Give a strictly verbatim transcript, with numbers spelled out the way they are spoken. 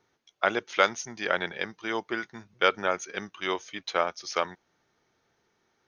Alle Pflanzen, die einen Embryo bilden, werden als Embryophyta zusammengesetzt.